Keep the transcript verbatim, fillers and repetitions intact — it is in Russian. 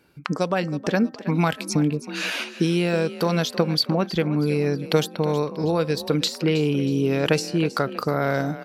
глобальный тренд в маркетинге. И то, на что мы смотрим, и то, что ловит в том числе и Россия как